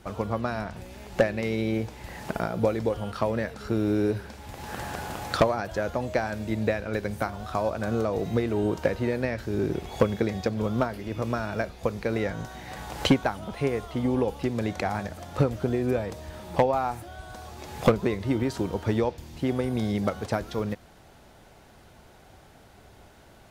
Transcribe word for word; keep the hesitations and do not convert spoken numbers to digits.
คนพม่าแต่ในบริบทของเขาเนี่ยคือเขาอาจจะต้องการดินแดนอะไรต่างๆของเขาอันนั้นเราไม่รู้แต่ที่แน่ๆคือคนกะเหรี่ยงจำนวนมากอยู่ที่พม่าและคนกะเหรี่ยงที่ต่างประเทศที่ยุโรปที่อเมริกาเนี่ยเพิ่มขึ้นเรื่อยๆเพราะว่าคนกะเหรี่ยงที่อยู่ที่ศูนย์อพยพที่ไม่มีบัตรประชาชนเนี่ย